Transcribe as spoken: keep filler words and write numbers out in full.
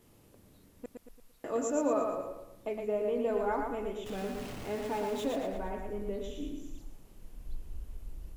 Also uh, examine the wealth management and financial advice industries.